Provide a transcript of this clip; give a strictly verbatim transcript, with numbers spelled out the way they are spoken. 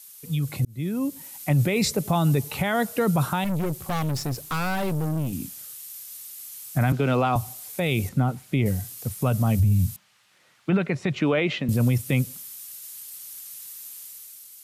you can do, and based upon the character behind your promises, I believe. And I'm going to allow faith, not fear, to flood my being. We look at situations and we think,